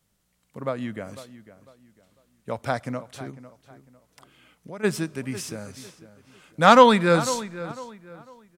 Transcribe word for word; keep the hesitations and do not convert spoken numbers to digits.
What about you guys? Y'all packing up too? What is it that he says? Not only does